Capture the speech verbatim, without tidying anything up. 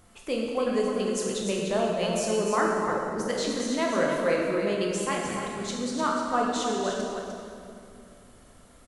I think one of the things which made Belle Main so remarkable was that she was never afraid of remaining silent when she was not quite sure what to